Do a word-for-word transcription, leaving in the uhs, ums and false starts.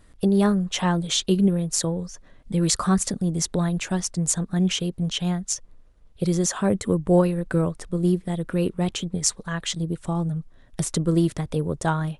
In young, childish, ignorant souls, there is constantly this blind trust in some unshapen chance. It is as hard to a boy or a girl to believe that a great wretchedness will actually befall them as to believe that they will die.